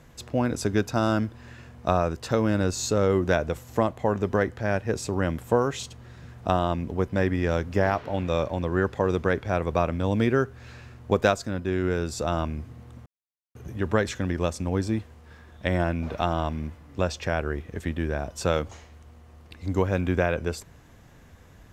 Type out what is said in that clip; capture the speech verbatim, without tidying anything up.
this point, it's a good time. Uh, the toe in is so that the front part of the brake pad hits the rim first, um, with maybe a gap on the on the rear part of the brake pad of about a millimeter. What that's going to do is um, your brakes are going to be less noisy and um, less chattery if you do that. So you can go ahead and do that at this